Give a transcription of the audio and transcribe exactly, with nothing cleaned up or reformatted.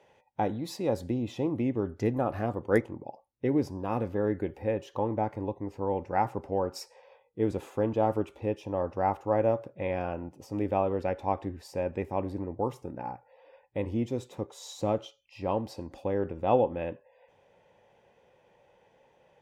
At U C S B, Shane Bieber did not have a breaking ball. It was not a very good pitch. Going back and looking through old draft reports, it was a fringe average pitch in our draft write-up, and some of the evaluators I talked to said they thought it was even worse than that. And he just took such jumps in player development.